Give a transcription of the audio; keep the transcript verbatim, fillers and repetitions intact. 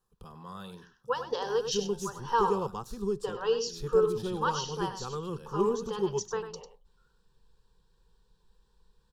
When the election was held, the race proved much less close than expected.